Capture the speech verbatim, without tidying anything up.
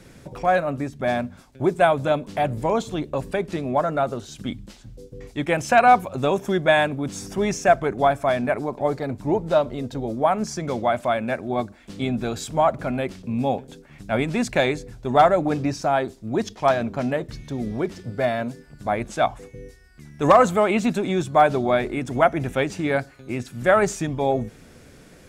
client on this band without them adversely affecting one another's speed. You can set up those three bands with three separate Wi-Fi networks, or you can group them into a one single Wi-Fi network in the Smart Connect mode. Now in this case, the router will decide which client connects to which band by itself. The router is very easy to use, by the way. Its web interface here is very simple.